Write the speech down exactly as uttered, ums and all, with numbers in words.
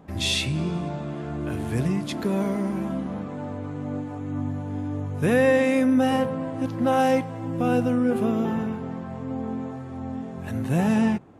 She, a village girl, they met at night by the river, and then